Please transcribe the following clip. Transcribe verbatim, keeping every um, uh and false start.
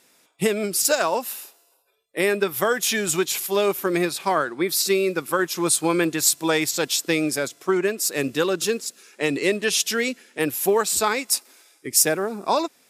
himself and the virtues which flow from his heart. We've seen the virtuous woman display such things as prudence and diligence and industry and foresight, et cetera. All of